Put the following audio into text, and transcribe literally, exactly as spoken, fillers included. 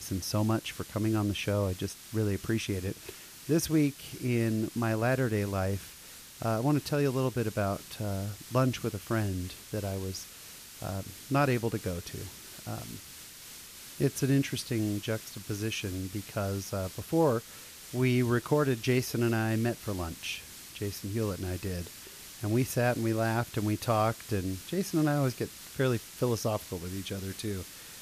and so much for coming on the show. I just really appreciate it. This week in my latter-day life, uh, I want to tell you a little bit about uh, lunch with a friend that I was uh, not able to go to. Um, it's an interesting juxtaposition because uh, before we recorded, Jason and I met for lunch. Jason Hewlett and I did. And we sat and we laughed and we talked. And Jason and I always get fairly philosophical with each other, too.